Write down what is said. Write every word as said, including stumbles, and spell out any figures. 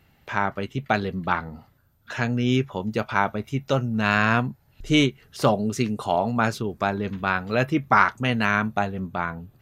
พาไปที่ปาเลมบังครั้งนี้ผมจะพาไปที่ต้นน้ำที่ส่งสิ่งของมาสู่ปาเลมบังและที่ปากแม่น้ำปาเลมบัง